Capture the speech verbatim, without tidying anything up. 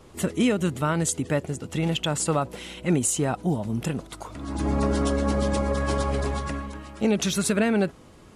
I od dvanaest i petnaest do trinaest časova emisija U ovom trenutku. Inače, što se vremena